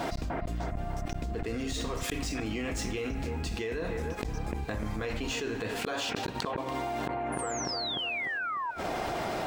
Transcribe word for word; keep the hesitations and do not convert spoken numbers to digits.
But then you start fixing the units again together and making sure that they flush at the top, front,